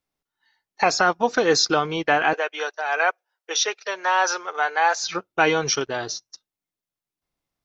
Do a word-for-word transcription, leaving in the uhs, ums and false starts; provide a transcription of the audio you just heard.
تصوف اسلامی در ادبیات عرب به شکل نظم و نثر بیان شده است.